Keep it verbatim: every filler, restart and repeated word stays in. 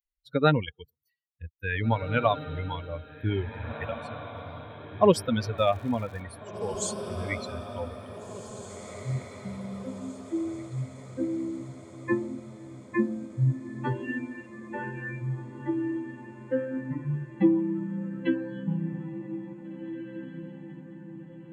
ka tänulikud, et Jumal on elav ja Jumala töö edasi. Alustame seda Jumalateenistust koos ühiselt lauluga.